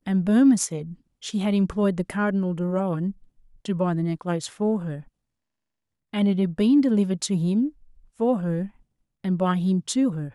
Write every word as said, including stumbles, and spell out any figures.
and Burma said she had employed the Cardinal de Rohan to buy the necklace for her, and it had been delivered to him, for her, and by him to her.